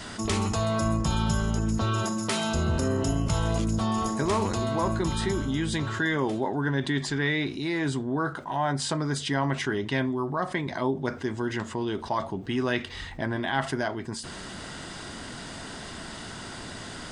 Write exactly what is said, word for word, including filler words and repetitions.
Hello and welcome to Using Creo. What we're going to do today is work on some of this geometry. Again, we're roughing out what the Virgin Folio clock will be like, and then after that we can